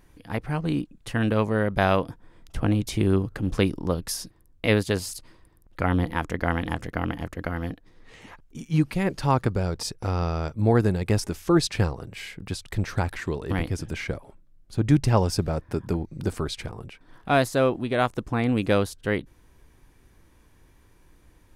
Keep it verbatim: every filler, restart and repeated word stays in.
I probably turned over about twenty-two complete looks. It was just garment after garment after garment after garment. You can't talk about uh, more than, I guess, the first challenge, just contractually, right, because of the show. So do tell us about the, the, the first challenge. Uh, so we get off the plane, we go straight